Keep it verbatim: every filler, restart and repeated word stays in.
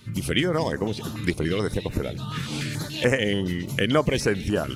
Diferido no, ¿cómo se llama? Diferido lo decía Cospedal. En, en no presencial.